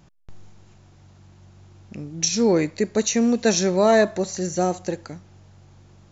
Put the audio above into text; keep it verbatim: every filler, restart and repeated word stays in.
джой ты почему то живая после завтрака